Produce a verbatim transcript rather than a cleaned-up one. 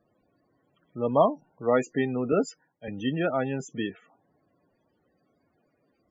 lemang, rice bean noodles, and ginger onions beef.